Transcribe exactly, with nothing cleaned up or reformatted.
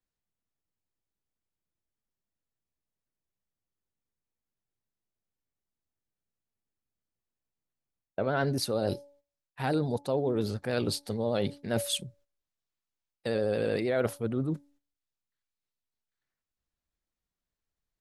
طب أنا عندي سؤال، هل مطور الذكاء الاصطناعي نفسه آه يعرف حدوده؟